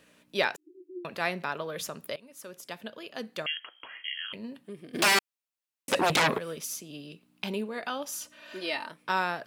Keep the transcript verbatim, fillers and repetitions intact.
Yeah, you don't die in battle or something. So it's definitely a dark mm-hmm. that we don't really see anywhere else. Yeah. Uh,